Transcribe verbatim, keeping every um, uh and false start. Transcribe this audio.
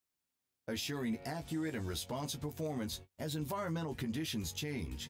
assuring accurate and responsive performance as environmental conditions change.